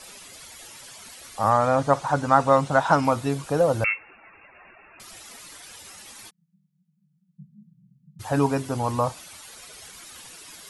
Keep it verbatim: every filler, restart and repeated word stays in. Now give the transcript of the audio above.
اه انا تاخد حد معاك بقى وانت رايح على المالديف كده ولا؟ حلو جدا والله.